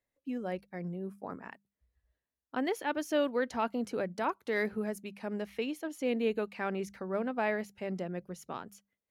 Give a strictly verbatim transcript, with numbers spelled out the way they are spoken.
If you like our new format. On this episode, we're talking to a doctor who has become the face of San Diego County's coronavirus pandemic response.